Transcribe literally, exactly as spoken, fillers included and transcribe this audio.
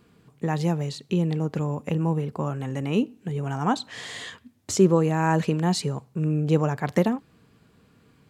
las llaves y en el otro el móvil con el D N I, no llevo nada más. Si voy al gimnasio, llevo la cartera.